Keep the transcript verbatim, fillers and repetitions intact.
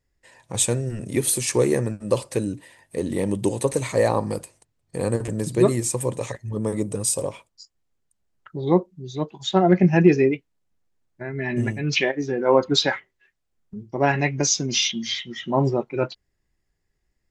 عشان يفصل شوية من ضغط ال... ال... يعني من ضغوطات الحياة عامة. يعني أنا بالنسبة لي بالظبط السفر ده حاجة مهمة جدا الصراحة. بالظبط بالظبط، خصوصا اماكن هاديه زي دي. فاهم يعني مم. مكان شعري زي دوت له سحر. طبعا هناك بس مش مش مش منظر كده